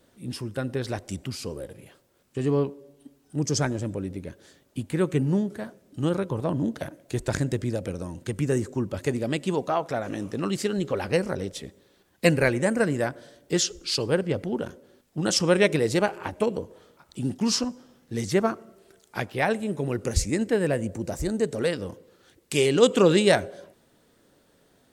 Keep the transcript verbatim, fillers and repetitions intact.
insultante es la actitud soberbia. Yo llevo muchos años en política y creo que nunca, no he recordado nunca que esta gente pida perdón, que pida disculpas, que diga, me he equivocado claramente. No lo hicieron ni con la guerra, leche. En realidad, en realidad, es soberbia pura. Una soberbia que les lleva a todo. Incluso les lleva a que alguien como el presidente de la Diputación de Toledo, que el otro día